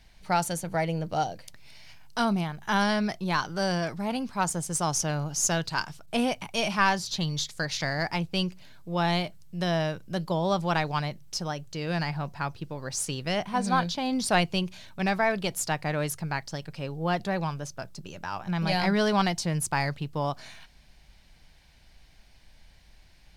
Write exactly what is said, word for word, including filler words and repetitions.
process of writing the book? Oh, man. Um, yeah, the writing process is also so tough. It it has changed for sure. I think what the the goal of what I wanted to like do, and I hope how people receive it has mm-hmm. not changed. So I think whenever I would get stuck, I'd always come back to like, okay, what do I want this book to be about? And I'm like, yeah. I really want it to inspire people.